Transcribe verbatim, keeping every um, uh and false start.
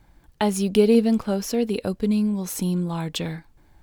As you get even closer, the opening will seem larger.